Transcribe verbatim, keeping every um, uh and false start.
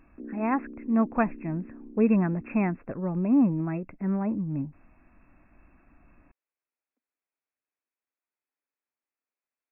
I asked no questions, waiting on the chance that Romayne might enlighten me.